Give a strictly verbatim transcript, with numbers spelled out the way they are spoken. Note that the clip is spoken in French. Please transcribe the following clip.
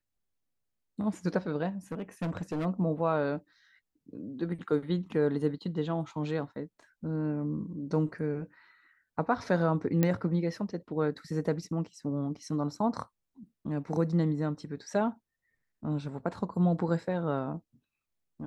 Non, c'est tout à fait vrai. C'est vrai que c'est impressionnant comme on voit, heu, depuis le covid que les habitudes des gens ont changé, en fait. Hem, donc heu, à part faire un peu une meilleure communication peut-être pour, heu, tous ces établissements qui sont qui sont dans le centre, heu, pour redynamiser un petit peu tout ça, heu, je vois pas trop comment on pourrait faire, heu